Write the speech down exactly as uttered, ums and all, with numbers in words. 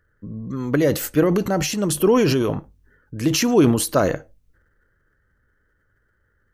Блядь, в первобытно-общинном строе живем? Для чего ему стая?